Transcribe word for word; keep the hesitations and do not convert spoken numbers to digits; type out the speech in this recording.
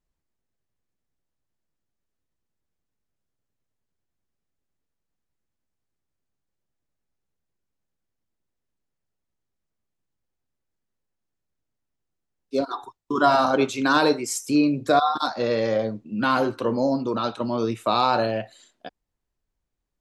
Sì, è una cultura originale, distinta, è un altro mondo, un altro modo di fare.